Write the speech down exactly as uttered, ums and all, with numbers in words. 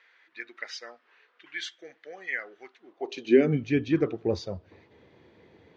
de educação, tudo isso compõe o cotidiano e o dia a dia da população.